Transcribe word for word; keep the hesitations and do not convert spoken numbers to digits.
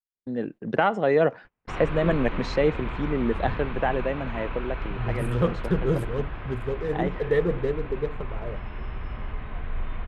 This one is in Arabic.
إن البتاعة صغيّرة، بس تحس دايمًا إنّك مش شايف الفيل اللي في آخر البتاعة اللي دايمًا هياكل لك الحاجة اللي أنت مش بالضبط، واخد بالك منها. بالضبط، بالضبط، هي دي أيوه. دايمًا، دايمًا ده بيحصل معايا.